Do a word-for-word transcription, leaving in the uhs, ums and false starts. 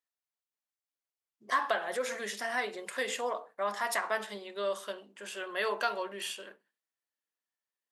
他本来就是律师，但他已经退休了，然后他假扮成一个很就是没有干过律师，